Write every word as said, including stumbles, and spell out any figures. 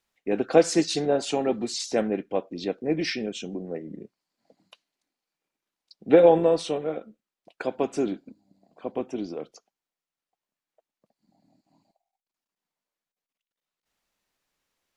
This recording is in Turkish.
Ya da kaç seçimden sonra bu sistemleri patlayacak? Ne düşünüyorsun bununla ilgili? Ve ondan sonra kapatır, kapatırız artık.